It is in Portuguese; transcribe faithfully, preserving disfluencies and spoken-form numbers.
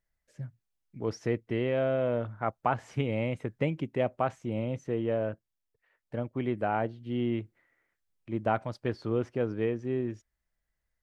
Você ter a, a paciência, tem que ter a paciência e a tranquilidade de lidar com as pessoas que às vezes